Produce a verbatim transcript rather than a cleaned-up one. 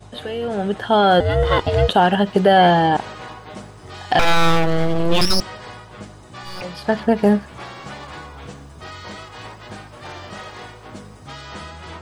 شوية ومامتها شعرها كده. آم، يعني مش فاكرة كده.